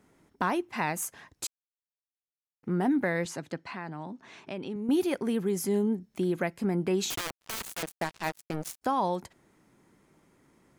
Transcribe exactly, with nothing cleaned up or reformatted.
bypass members of the panel and immediately resume the recommendation that has been stalled